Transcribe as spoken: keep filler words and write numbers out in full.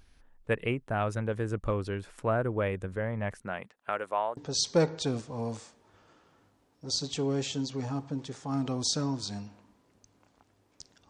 that eight thousand of his opposers fled away the very next night. Out of all perspective of the situations we happen to find ourselves in,